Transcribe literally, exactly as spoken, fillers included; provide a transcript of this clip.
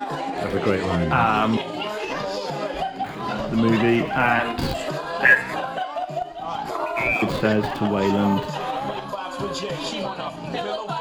Have a great line. Um, the movie, and it says to Wayland,